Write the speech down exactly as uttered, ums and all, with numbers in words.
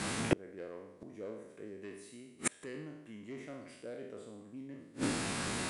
które biorą udział w tej edycji, w tym pięćdziesiąt cztery to są gminy